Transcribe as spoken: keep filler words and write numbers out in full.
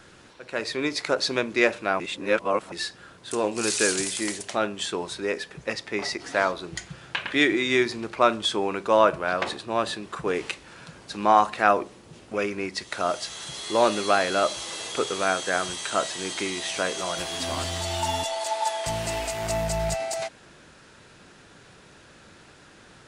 Okay, so we need to cut some M D F now. So what I'm going to do is use a plunge saw, so the S P six thousand. The beauty of using the plunge saw on a guide rail is it's nice and quick to mark out where you need to cut, line the rail up, put the rail down and cut, and it'll give you a straight line every time.